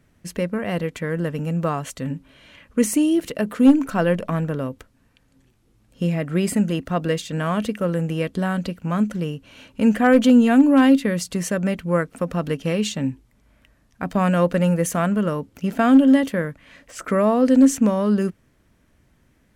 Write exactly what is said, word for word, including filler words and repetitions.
newspaper editor living in Boston, received a cream-colored envelope. He had recently published an article in the Atlantic Monthly encouraging young writers to submit work for publication. Upon opening this envelope, he found a letter scrawled in a small loop